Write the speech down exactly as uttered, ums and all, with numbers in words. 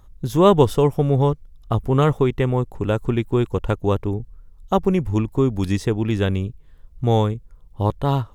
যোৱা বছৰসমূহত আপোনাৰ সৈতে মই খোলাখুলিকৈ কথা কোৱাটো আপুনি ভুলকৈ বুজিছে বুলি জানি মই হতাশ।